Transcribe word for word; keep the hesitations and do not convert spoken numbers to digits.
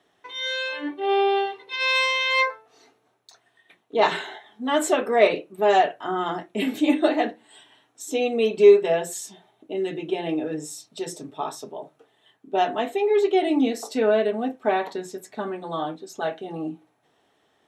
Yeah, not so great, but uh, if you had seen me do this in the beginning, it was just impossible. But my fingers are getting used to it, and with practice, it's coming along just like any